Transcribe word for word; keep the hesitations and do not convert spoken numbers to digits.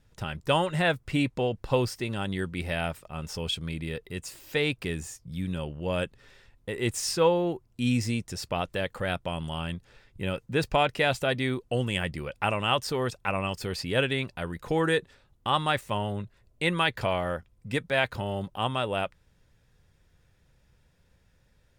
time. Don't have people posting on your behalf on social media. It's fake as you know what. It's so easy to spot that crap online. You know, this podcast I do, only I do it. I don't outsource. I don't outsource the editing. I record it on my phone, in my car, get back home, on my laptop.